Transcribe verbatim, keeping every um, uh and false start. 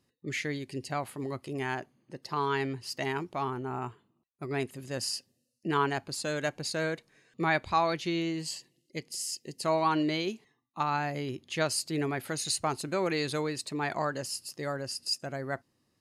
I'm sure you can tell from looking at the time stamp on uh, the length of this non-episode episode. My apologies. It's it's all on me. I just, you know, my first responsibility is always to my artists, the artists that I rep.